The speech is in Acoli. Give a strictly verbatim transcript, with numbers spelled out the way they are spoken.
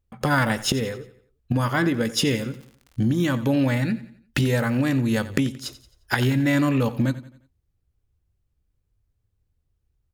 aparacel mwaka alip acel mia abongwen pyera angwen wiya abic aye neno lok me